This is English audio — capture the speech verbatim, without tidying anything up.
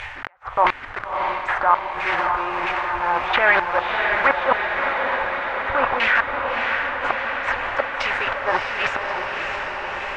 Stop sharing with you. We have to be the